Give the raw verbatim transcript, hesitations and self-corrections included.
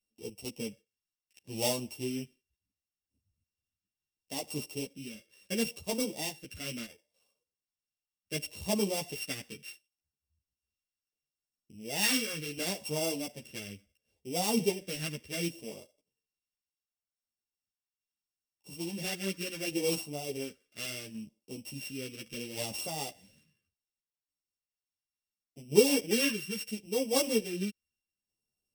and take a long three. That just can't be it. And it's coming off the timeout. It's coming off the stoppage. Why are they not drawing up a play? Why don't they have a play for it? Because we didn't have one at the end of regulation either, um, and T C U ended up getting a last shot. Where, where does this team, no wonder they lose.